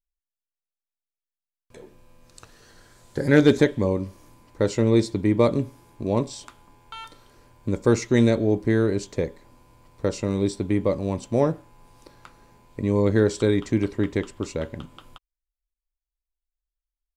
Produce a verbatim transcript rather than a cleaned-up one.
Go. To enter the tick mode, press and release the B button once, and the first screen that will appear is tick. Press and release the B button once more, and you will hear a steady two to three ticks per second.